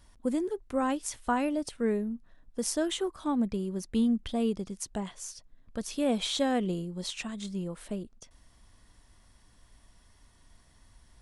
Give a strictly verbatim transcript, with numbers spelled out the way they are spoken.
Within the bright, firelit room, the social comedy was being played at its best, but here surely was tragedy or fate.